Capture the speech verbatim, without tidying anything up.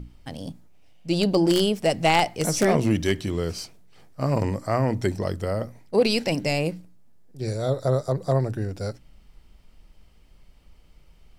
money. Do you believe that that is that true? That sounds ridiculous. I don't. I don't think like that. What do you think, Dave? Yeah, I, I, I don't agree with that.